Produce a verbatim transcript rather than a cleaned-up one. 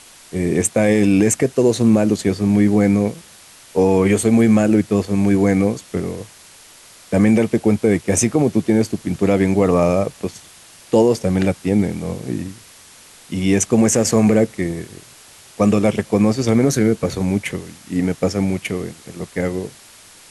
Eh, está el, es que todos son malos y yo soy muy bueno, o yo soy muy malo y todos son muy buenos, pero también darte cuenta de que así como tú tienes tu pintura bien guardada, pues todos también la tienen, ¿no? Y, y es como esa sombra que cuando la reconoces, al menos a mí me pasó mucho y me pasa mucho en, en lo que hago,